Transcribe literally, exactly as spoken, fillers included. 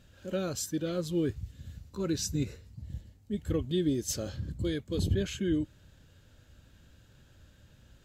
rast i razvoj korisnih mikrogljivica koje pospješuju